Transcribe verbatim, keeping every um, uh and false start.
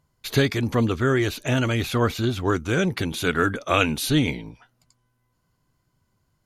taken from the various anime sources were then considered unseen.